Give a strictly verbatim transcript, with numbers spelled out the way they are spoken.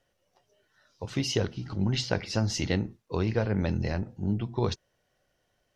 Ofizialki komunistak izan ziren hogeigarren mendean munduko estatu nagusiak.